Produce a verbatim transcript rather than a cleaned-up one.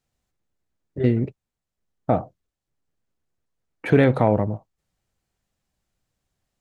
Değil. Ha, türev kavramı.